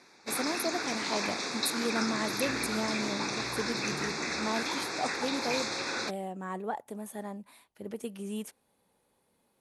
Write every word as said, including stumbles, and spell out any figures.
بس أنا عايزة أقول لِك على حاجة، أنتِ لمّا عزِّلتِ يعني ورُحتِ بيت جديد، ما عرفتيش تتأقلمي طيب آآ مع الوقت مثلًا في البيت الجديد؟